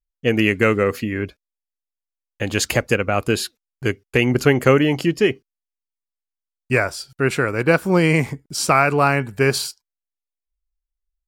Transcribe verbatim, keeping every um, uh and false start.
in the Ogogo feud and just kept it about this the thing between Cody and Q T. Yes, for sure. They definitely sidelined this